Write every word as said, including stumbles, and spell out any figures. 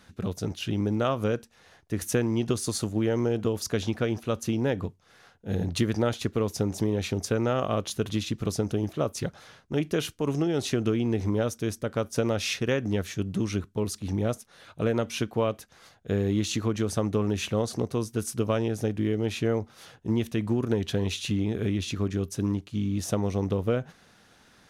procent, czyli my nawet tych cen nie dostosowujemy do wskaźnika inflacyjnego. dziewiętnaście procent zmienia się cena, a czterdzieści procent to inflacja. No i też porównując się do innych miast, to jest taka cena średnia wśród dużych polskich miast, ale na przykład jeśli chodzi o sam Dolny Śląsk, no to zdecydowanie znajdujemy się nie w tej górnej części, jeśli chodzi o cenniki samorządowe.